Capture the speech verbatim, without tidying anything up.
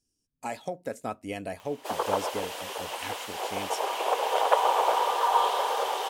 I hope that's not the end. I hope he does get an actual chance.